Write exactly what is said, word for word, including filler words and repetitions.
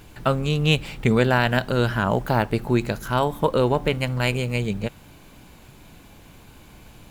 เอางี้ๆถึงเวลานะเออหาโอกาสไปคุยกับเขาเขาเออว่าเป็นยังไงยังไงอย่างเงี้ย